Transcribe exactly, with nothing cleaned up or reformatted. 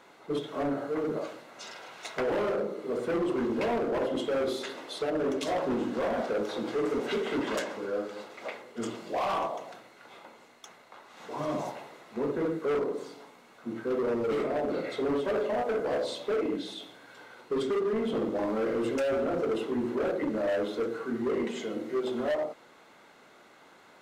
just unheard of. But one of the things we learned once we started sending off these rockets and taking pictures up there is, wow, wow, look at Earth compared to all the elements. So when we start talking about space, there's good reason why, as United Methodists, we've recognized that creation is not